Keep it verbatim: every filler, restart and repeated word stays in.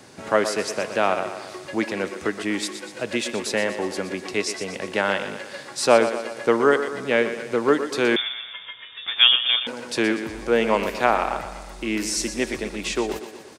process that data, we can have produced additional samples and be testing again. So the route, you know, the route to to being on the car is significantly short.